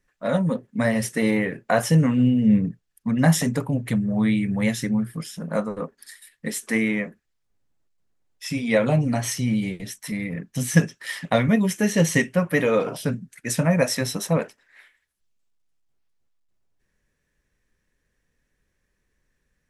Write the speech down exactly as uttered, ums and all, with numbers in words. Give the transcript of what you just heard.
Ah, ma- ma- este, hacen un, un acento como que muy, muy así, muy forzado. Este, sí, hablan así, este, entonces, a mí me gusta ese acento, pero son- que suena gracioso, ¿sabes?